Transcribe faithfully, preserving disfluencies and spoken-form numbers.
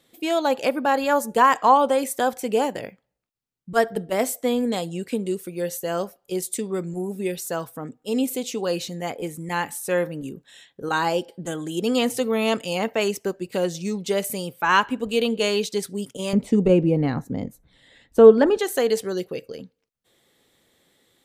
feel like everybody else got all their stuff together. But the best thing that you can do for yourself is to remove yourself from any situation that is not serving you, like deleting Instagram and Facebook because you've just seen five people get engaged this week and two baby announcements. So let me just say this really quickly.